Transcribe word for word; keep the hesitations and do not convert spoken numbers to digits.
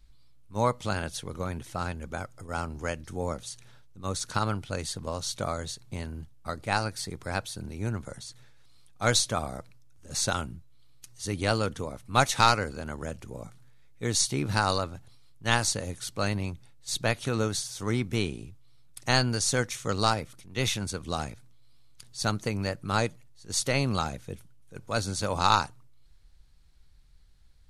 More planets we're going to find about around red dwarfs, the most commonplace of all stars in our galaxy, perhaps in the universe. Our star, the Sun, is a yellow dwarf, much hotter than a red dwarf. Here's Steve Howell of NASA explaining Speculoos three b and the search for life, conditions of life, something that might sustain life if it wasn't so hot.